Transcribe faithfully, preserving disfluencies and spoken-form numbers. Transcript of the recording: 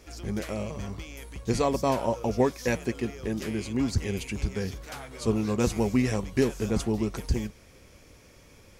and uh, it's all about a, a work ethic in, in, in this music industry today. So you know that's what we have built, and that's what we'll continue.